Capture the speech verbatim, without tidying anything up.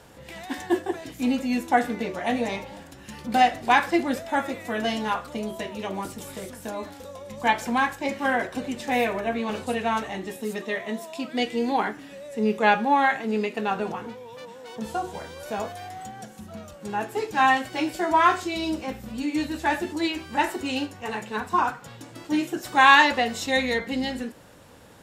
You need to use parchment paper. Anyway, but wax paper is perfect for laying out things that you don't want to stick. So grab some wax paper or a cookie tray or whatever you want to put it on and just leave it there and keep making more. So you grab more and you make another one and so forth. So and that's it, guys. Thanks for watching. If you use this recipe, recipe and I cannot talk, please subscribe and share your opinions and